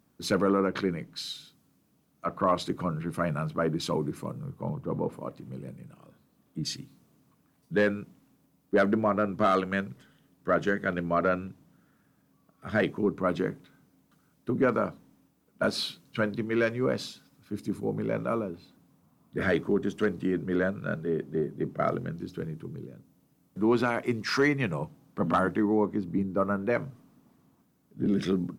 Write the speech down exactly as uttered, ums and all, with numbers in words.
several other clinics across the country financed by the Saudi Fund. We come to about forty million in all, E C. Then we have the Modern Parliament project and the Modern High Court project. Together, that's twenty million U S, fifty-four million dollars. The High Court is twenty-eight million and the, the, the Parliament is twenty-two million. Those are in train, you know. Preparatory work is being done on them. The little